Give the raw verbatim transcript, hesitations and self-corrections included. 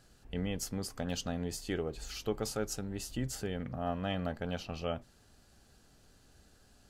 имеет смысл, конечно, инвестировать. Что касается инвестиций, наверное, конечно же,